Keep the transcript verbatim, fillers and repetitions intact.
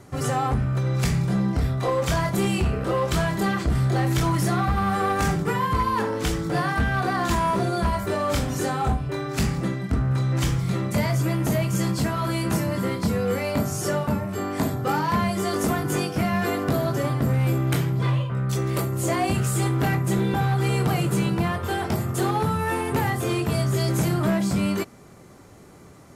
Goes on. Oh badi, oh bada, life goes on. Blah, la la, life goes on. Desmond takes a trolley to the jewelry store, buys a twenty carat golden ring, takes it back to Molly waiting at the door, and as he gives it to her she